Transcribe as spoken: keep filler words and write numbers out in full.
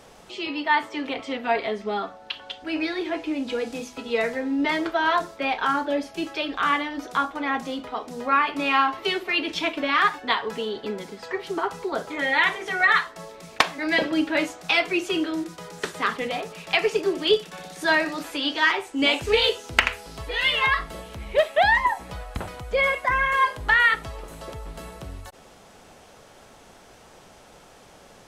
You guys still get to vote as well. We really hope you enjoyed this video. Remember, there are those fifteen items up on our Depop right now. Feel free to check it out. That will be in the description box below. And that is a wrap. Remember, we post every single Saturday, every single week. So we'll see you guys next week. See ya! Dinner time! Bye!